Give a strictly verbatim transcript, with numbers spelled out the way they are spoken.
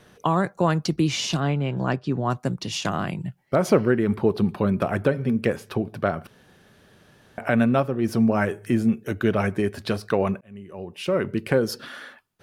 aren't going to be shining like you want them to shine. That's a really important point that I don't think gets talked about. And another reason why it isn't a good idea to just go on any old show, because